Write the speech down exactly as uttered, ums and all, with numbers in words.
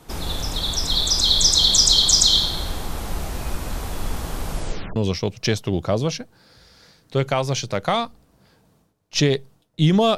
Но защото често го казваше. Той казваше така, че има